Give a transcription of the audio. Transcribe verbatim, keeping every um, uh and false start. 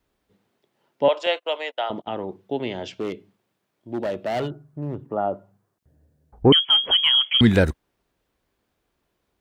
পর্যায়ক্রমে দাম আরও কমে আসবে। বুবাই পাল, নিউজ প্লাস। কুমিল্লার